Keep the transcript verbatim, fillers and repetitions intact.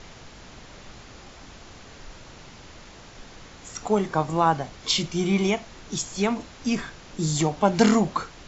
Сколько Влада? Четыре лет и семь их ее подруг.